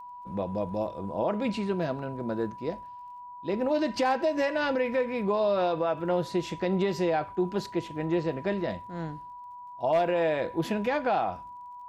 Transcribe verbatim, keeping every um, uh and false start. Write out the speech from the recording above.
और भी चीज़ों में हमने उनकी मदद किया, लेकिन वो तो चाहते थे ना अमेरिका की गो अपना उससे शिकंजे से, ऑक्टोपस के शिकंजे से निकल जाएं। और उसने क्या कहा,